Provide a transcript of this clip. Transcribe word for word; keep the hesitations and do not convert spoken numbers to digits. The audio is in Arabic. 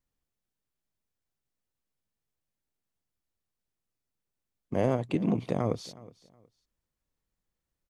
ما هي اكيد ممتعة بس.